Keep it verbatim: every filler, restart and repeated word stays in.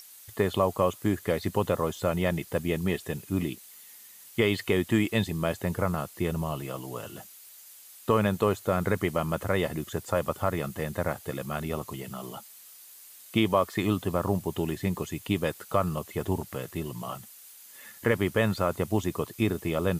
Yhteislaukaus pyyhkäisi poteroissaan jännittävien miesten yli ja iskeytyi ensimmäisten granaattien maalialueelle. Toinen toistaan repivämmät räjähdykset saivat harjanteen tärähtelemään jalkojen alla. Kiivaaksi yltyvä rumputuli sinkosi kivet, kannot ja turpeet ilmaan. Repi pensaat ja pusikot irti ja lensi